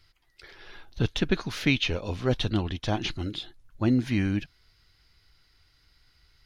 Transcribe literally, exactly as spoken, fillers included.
The typical feature of retinal detachment, when viewed